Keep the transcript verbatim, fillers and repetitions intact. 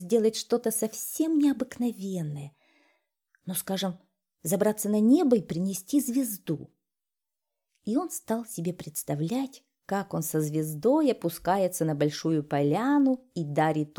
сделать что-то совсем необыкновенное. Ну, скажем, забраться на небо и принести звезду. И он стал себе представлять, как он со звездой опускается на большую поляну и дарит